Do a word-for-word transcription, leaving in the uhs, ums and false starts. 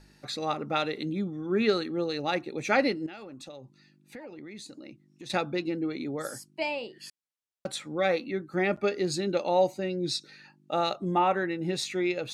talks a lot about it, and you really, really like it, which I didn't know until fairly recently, just how big into it you were. Space. That's right. Your grandpa is into all things uh, modern and history of